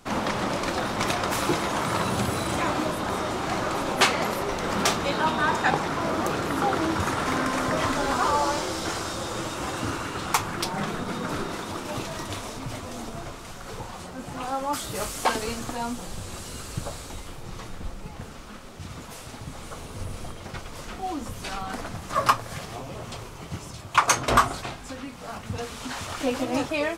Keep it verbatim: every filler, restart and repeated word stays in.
Most jobb szerintem. Húzzal! Taking it here?